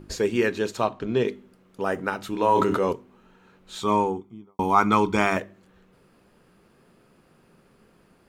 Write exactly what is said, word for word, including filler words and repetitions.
Say he had just talked to Nick like not too long ago. So, you know, I know that